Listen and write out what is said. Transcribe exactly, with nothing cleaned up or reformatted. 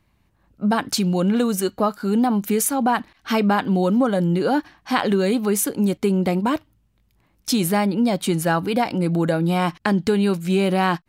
Bạn chỉ muốn lưu giữ quá khứ nằm phía sau bạn hay bạn muốn một lần nữa hạ lưới với sự nhiệt tình đánh bắt? Chỉ ra những nhà truyền giáo vĩ đại người Bồ Đào Nha Antonio Vieira